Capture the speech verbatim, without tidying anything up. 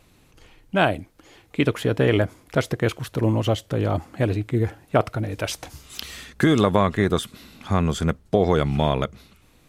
Näin. Kiitoksia teille tästä keskustelun osasta ja Helsinki jatkanee tästä. Kyllä vaan, kiitos Hannu sinne Pohjanmaalle.